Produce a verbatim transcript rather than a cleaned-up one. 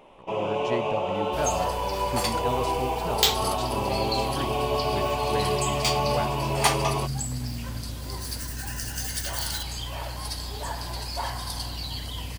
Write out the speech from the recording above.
or J W Bell to the Ellis Hotel across the main street, which ran east and west.